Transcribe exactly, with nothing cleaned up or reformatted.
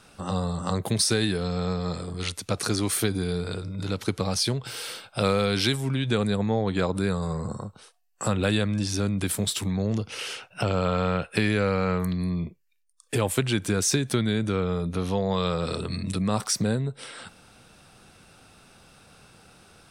un, un conseil, euh, j'étais pas très au fait de, de la préparation. Euh, j'ai voulu dernièrement regarder un, un Liam Neeson défonce tout le monde, euh, et euh, et en fait j'étais assez étonné de, devant euh, The Marksman.